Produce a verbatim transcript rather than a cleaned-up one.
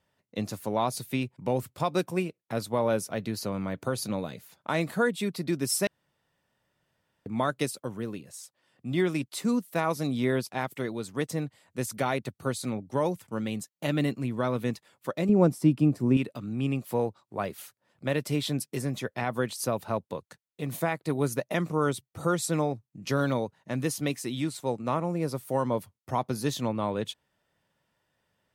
into philosophy, both publicly as well as I do so in my personal life. I encourage you to do the same. Marcus Aurelius. Nearly two thousand years after it was written, this guide to personal growth remains eminently relevant for anyone seeking to lead a meaningful life. Meditations isn't your average self-help book. In fact, it was the emperor's personal journal, and this makes it useful not only as a form of propositional knowledge,